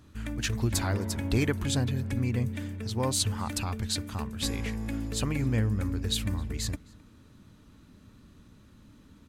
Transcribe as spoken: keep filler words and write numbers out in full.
which includes highlights of data presented at the meeting, as well as some hot topics of conversation. Some of you may remember this from our recent